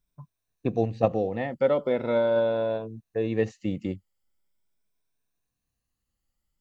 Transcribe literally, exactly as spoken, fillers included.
tipo un sapone, però per, eh, per i vestiti.